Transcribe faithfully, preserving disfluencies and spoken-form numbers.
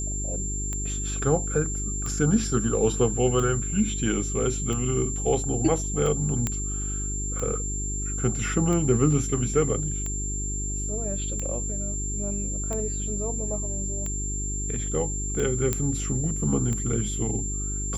Ich ich glaube halt, dass der nicht so viel Auslauf braucht, weil er 'n Plüschtier ist, weißt du? Der würde draußen auch nass werden und, äh, könnte schimmeln. Der will das, glaube ich, selber nicht. Ach so, ja, stimmt auch wieder. Man man kann ja nicht so schön sauber machen und so. Ja, ich glaube, der der findet es schon gut, wenn man den vielleicht so